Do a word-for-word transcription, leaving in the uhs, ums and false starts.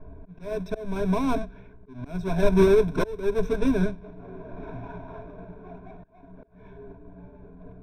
Dad told my mom we might as well have the old goat over for dinner.